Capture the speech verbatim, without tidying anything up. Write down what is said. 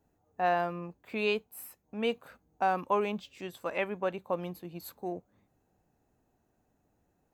um create make um orange juice for everybody coming to his school.